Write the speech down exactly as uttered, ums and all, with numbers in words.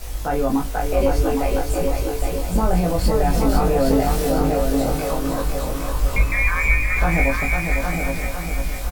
Tajuamatta, tajuamatta, omalle hevoselle ja sen kaljoille. Kahevosta, kahevosta, kahevosta.